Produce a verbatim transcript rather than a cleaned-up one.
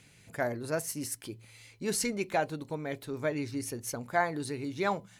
Carlos Assis. E o Sindicato do Comércio Varejista de São Carlos e região